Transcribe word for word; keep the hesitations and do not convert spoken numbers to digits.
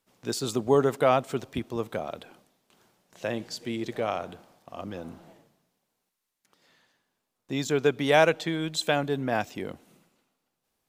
This is the word of God for the people of God. Thanks be to God. Amen. These are the Beatitudes found in Matthew.